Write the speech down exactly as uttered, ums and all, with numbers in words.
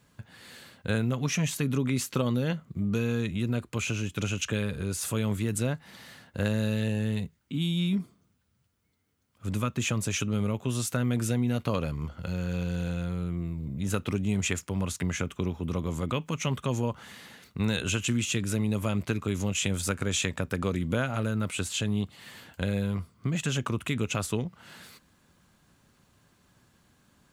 no, usiąść z tej drugiej strony, by jednak poszerzyć troszeczkę swoją wiedzę. I w dwa tysiące siódmym roku zostałem egzaminatorem i zatrudniłem się w Pomorskim Ośrodku Ruchu Drogowego. Początkowo rzeczywiście egzaminowałem tylko i wyłącznie w zakresie kategorii B, ale na przestrzeni myślę, że krótkiego czasu